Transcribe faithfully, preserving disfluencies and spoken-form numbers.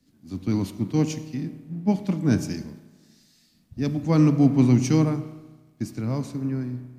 за той лоскуточок, і Бог торкнеться його. Я буквально був позавчора, підстригався в нього.